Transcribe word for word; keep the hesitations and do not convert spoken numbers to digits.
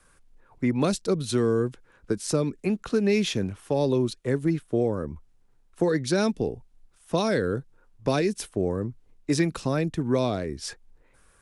we must observe that some inclination follows every form. For example, fire, by its form, is inclined to rise,